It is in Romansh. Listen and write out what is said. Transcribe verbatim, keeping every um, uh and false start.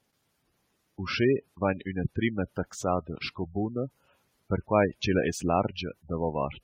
Uschè vain üna trimma taxada sco buna, perquai ch'ella es largia davovart.